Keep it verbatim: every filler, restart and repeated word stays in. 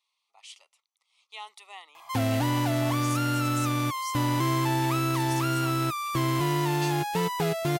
başladı. Jan Duany